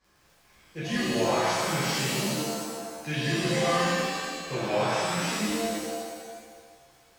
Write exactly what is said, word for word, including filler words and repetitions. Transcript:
If you wash the machine, do you become the washing machine?